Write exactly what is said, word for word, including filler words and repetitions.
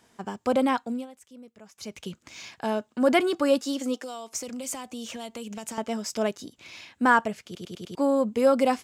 podaná uměleckými prostředky. Moderní pojetí vzniklo v sedmdesátých letech dvacátého století. Má prvky biografie,